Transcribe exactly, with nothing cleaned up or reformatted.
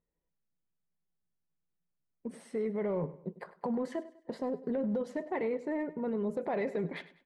Sí, pero ¿cómo se, o sea, los dos se parecen? Bueno, no se parecen,